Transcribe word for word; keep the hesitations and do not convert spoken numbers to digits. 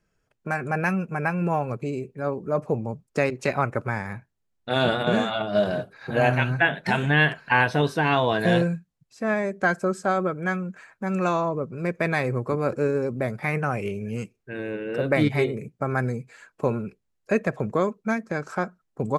มันมันนั่งมันนั่งมองอะพี่แล้วแล้วผมแบบใจใจอ่อนกับหมา เออเออเออเออ อ่เวลาทำหน้าาทำหน้าตาเศร้าๆอ่ะเออนะใช่ตาเศร้าๆแบบนั่งนั่งรอแบบไม่ไปไหนผมก็แบบเออแบ่งให้หน่อยอย่างนี้เออพี่ ก็แบ่งให้ประมาณหนึงผมเอ้ยแต่ผมก็น่าจะค่าผมก็